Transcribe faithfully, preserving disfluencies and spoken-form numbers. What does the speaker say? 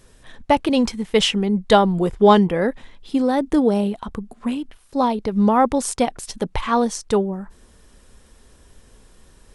Beckoning to the fisherman, dumb with wonder, he led the way up a great flight of marble steps to the palace door.